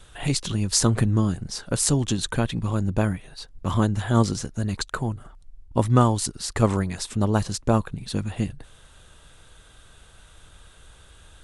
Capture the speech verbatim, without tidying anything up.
hastily of sunken mines, of soldiers crouching behind the barriers, behind the houses at the next corner, of Mausers covering us from the latticed balconies overhead.